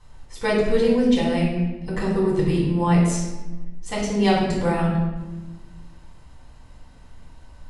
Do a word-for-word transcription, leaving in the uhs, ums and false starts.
Spread the pudding with jello and cover with the beaten whites. Set in the oven to brown.